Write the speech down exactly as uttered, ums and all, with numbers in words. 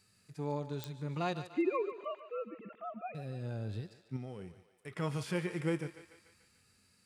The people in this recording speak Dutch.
Dus ik ben blij dat ik uh, zit. Mooi. Ik kan vast zeggen, ik weet het.